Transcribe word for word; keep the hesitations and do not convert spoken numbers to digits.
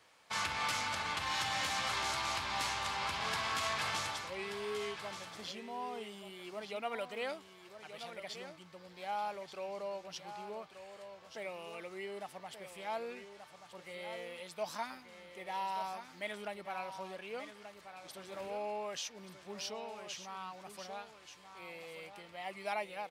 Estoy contentísimo y bueno, yo no me lo creo, a pesar de que ha sido un quinto mundial, otro oro consecutivo, pero lo he vivido de una forma especial porque es Doha, queda menos de un año para el Juego de Río. Esto es de nuevo es un impulso, es una, una fuerza eh, que me va a ayudar a llegar.